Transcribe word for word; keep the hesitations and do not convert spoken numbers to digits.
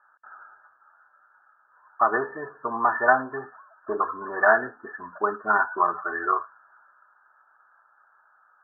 A veces son más grandes que los minerales que se encuentran a su alrededor.